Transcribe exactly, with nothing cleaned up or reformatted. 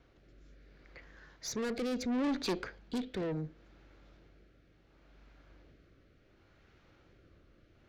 смотреть мультик и том